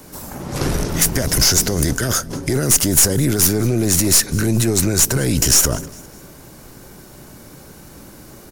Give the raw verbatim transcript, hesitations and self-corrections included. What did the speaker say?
В пятом-шестом веках иранские цари развернули здесь грандиозное строительство.